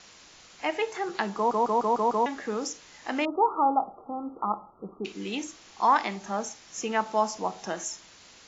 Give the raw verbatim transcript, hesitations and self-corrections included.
Every time I go go go go go go and cruise, a major highlight comes up the hit list or enters Singapore's waters.